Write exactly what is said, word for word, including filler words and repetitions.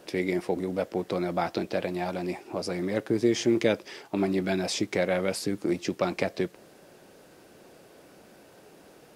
Végén fogjuk bepótolni a Bátony-Terenye elleni hazai mérkőzésünket. Amennyiben ezt sikerrel vesszük, így csupán kettő